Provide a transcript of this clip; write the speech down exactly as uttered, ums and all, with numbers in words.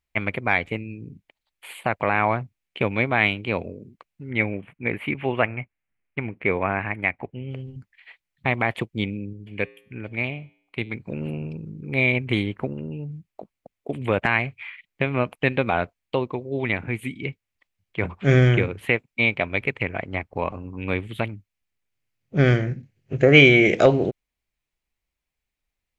Em mấy cái bài trên SoundCloud á, kiểu mấy bài kiểu nhiều nghệ sĩ vô danh ấy, nhưng mà kiểu à, nhạc cũng hai ba chục nghìn lượt lượt nghe, thì mình cũng nghe thì cũng cũng, cũng vừa tai ấy. Thế mà tên tôi bảo là tôi có gu nhạc hơi dị ấy, kiểu Ừ, kiểu xem nghe cả mấy cái thể loại nhạc của người vô danh. ừ. Thế thì ông